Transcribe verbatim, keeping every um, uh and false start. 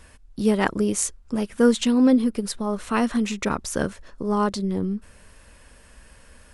Yet at least, like those gentlemen who can swallow five hundred drops of laudanum,